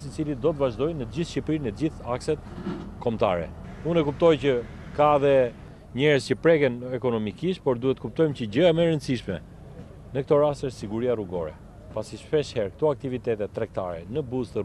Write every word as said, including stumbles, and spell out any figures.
i cili do të vazhdojnë në gjithë Shqipërinë, në gjithë akset kombëtare. Unë e kuptoj që ka dhe njerëz që preken ekonomikisht, por duhet kuptojmë që gjëja më e rëndësishme në këtë rast është siguria rrugore. Pasi shpesh herë këto aktivitete tregtare në buzë